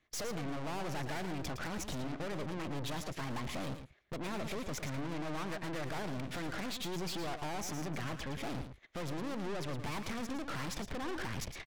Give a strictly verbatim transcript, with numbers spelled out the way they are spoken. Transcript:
So then the law was our guardian until Christ came in order that we might be justified by faith. But now that faith has come, we are no longer under a guardian, for in Christ Jesus you are all sons of God through faith. For as many of you as was baptized into Christ have put on Christ.